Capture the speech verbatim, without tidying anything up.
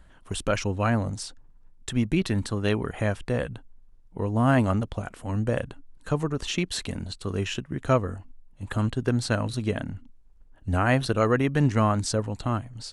for special violence, to be beaten till they were half dead, or lying on the platform bed, covered with sheepskins till they should recover and come to themselves again. Knives had already been drawn several times,